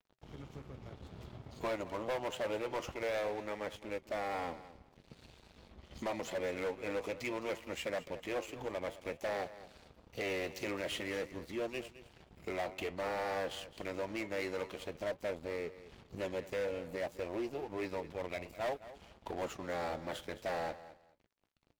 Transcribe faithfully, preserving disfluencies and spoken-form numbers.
¿Qué nos puedes contar? Bueno, pues vamos a ver, hemos creado una mascleta. Vamos a ver, el, el objetivo nuestro es ser apoteósico. La mascleta eh, tiene una serie de funciones. La que más predomina y de lo que se trata es de, de meter, de hacer ruido, ruido organizado, como es una mascleta